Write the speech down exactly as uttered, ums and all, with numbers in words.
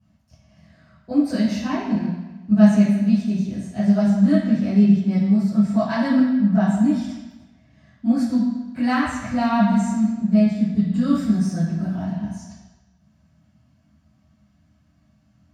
Um zu entscheiden, was jetzt wichtig ist, also was wirklich erledigt werden muss und vor allem was nicht, musst du glasklar wissen, welche Bedürfnisse du gerade hast.